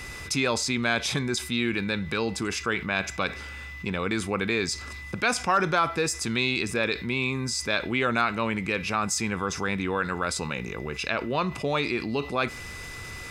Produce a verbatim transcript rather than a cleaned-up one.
T L C match in this feud and then build to a straight match, but you know, it is what it is. The best part about this to me is that it means that we are not going to get John Cena versus Randy Orton at WrestleMania, which at one point it looked like